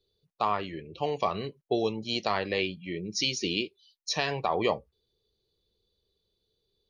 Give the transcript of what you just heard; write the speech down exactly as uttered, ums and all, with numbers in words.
大圓通粉拌意大利軟芝士青豆蓉